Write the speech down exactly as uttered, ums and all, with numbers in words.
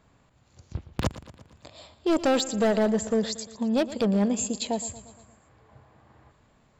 Я тоже тебя рада слышать, у меня перемены сейчас.